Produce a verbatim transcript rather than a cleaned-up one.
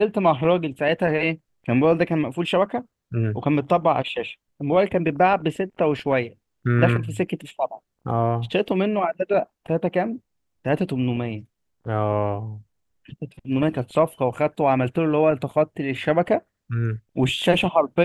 نزلت مع الراجل ساعتها ايه، كان الموبايل ده كان مقفول شبكه، امم. وكان متطبع على الشاشه. الموبايل كان بيتباع بستة وشويه، داخل في امم. سكه السبعه. اه. اشتريته منه على تلاته تلاته كام، تلاته تمنميه. اه. تمنميه كانت صفقه، وخدته وعملت له اللي هو التخطي للشبكه، امم. والشاشه حرفيا